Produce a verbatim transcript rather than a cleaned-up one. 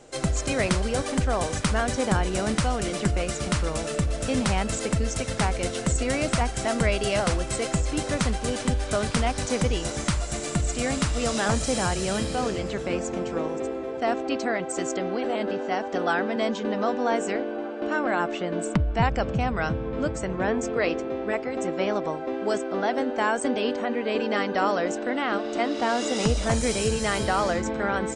Steering wheel controls, mounted audio and phone interface controls. Enhanced acoustic package, Sirius X M radio with six speakers and Bluetooth phone connectivity. Steering wheel mounted audio and phone interface controls. Theft deterrent system with anti-theft alarm and engine immobilizer. Power options, backup camera, looks and runs great. Records available, was eleven thousand eight hundred eighty-nine dollars per now, ten thousand eight hundred eighty-nine dollars per on